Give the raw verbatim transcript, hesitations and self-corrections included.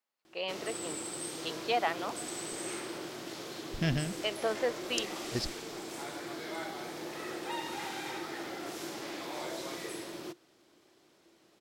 que entre quien, quien quiera, ¿no? Uh-huh. Entonces sí. Es...